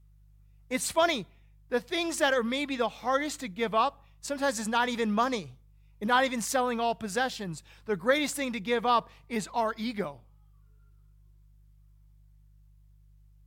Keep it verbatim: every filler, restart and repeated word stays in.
It's funny, the things that are maybe the hardest to give up sometimes is not even money and not even selling all possessions. The greatest thing to give up is our ego.